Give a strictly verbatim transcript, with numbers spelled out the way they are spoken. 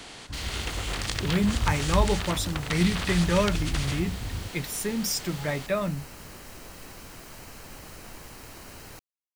When I love a person very tenderly indeed, it seems to brighten.